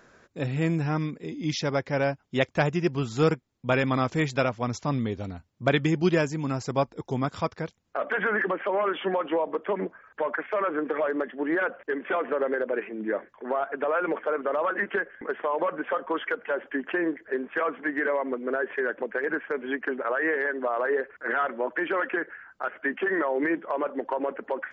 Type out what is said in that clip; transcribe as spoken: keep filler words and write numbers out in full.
هند هم این شبکه را یک تهدید بزرگ برای منافعش در افغانستان میدانه. برای بهبود از این مناسبات کمک خواهد کرد؟ پیش از اینکه به سوال شما جواب بدم، پاکستان از انتهای مجبوریت امتیاز داده میره برای هندیا و دلایل مختلف داره. اول اینکه اسلام آباد بسیار کوشش کرد که از پیکینگ امتیاز بگیره و منای یک متحد استراتژیک علیه هند و علیه غرب واقع شده که از پیکینگ ناامید آمد مقامات پاکستان